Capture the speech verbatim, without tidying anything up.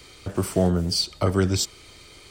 performance over the